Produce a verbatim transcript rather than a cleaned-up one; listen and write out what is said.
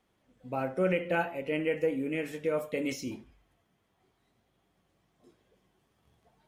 Bartoletta attended the University of Tennessee.